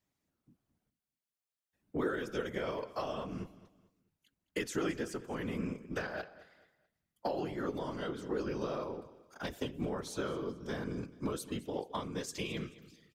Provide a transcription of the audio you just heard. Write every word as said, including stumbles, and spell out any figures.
Where is there to go? Um, it's really disappointing that all year long I was really low. I think more so than most people on this team.